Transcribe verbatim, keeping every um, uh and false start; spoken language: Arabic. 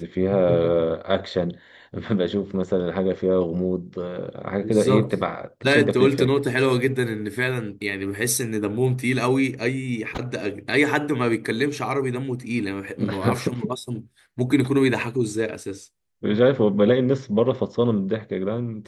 فيها اكشن. بشوف مثلا حاجه فيها غموض، آه، حاجه كده ايه، بالظبط. بتبقى تحس لا انت انت قلت بتفهم. نقطة حلوة جدا، ان فعلا يعني بحس ان دمهم تقيل قوي. اي حد أج... اي حد ما بيتكلمش عربي دمه تقيل. انا بح- ما بعرفش هم اصلا ممكن يكونوا بيضحكوا ازاي اساسا. مش عارف، هو بلاقي الناس بره فطسانه من الضحك، يا جدعان